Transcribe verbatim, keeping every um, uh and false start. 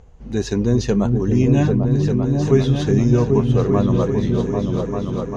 Descendencia masculina, fue sucedido por su hermano Martín.